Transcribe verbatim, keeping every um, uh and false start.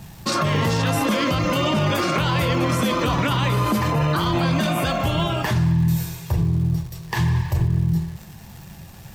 Щаслива буде, грай, музика, грай, а мене забуде.